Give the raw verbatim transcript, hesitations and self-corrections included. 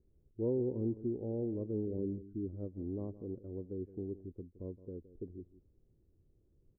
Woe unto all loving ones who have not an elevation which is above their pity.